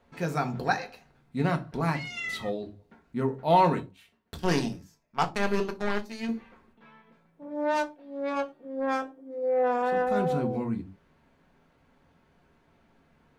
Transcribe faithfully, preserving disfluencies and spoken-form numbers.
Because I'm black? You're not black, asshole. You're orange. Please. My family look orange to you? Sometimes I worry.